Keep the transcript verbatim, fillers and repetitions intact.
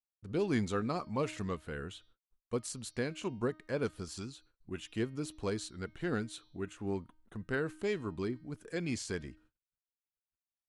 The buildings are not mushroom affairs, but substantial brick edifices which give this place an appearance which will compare favorably with any city.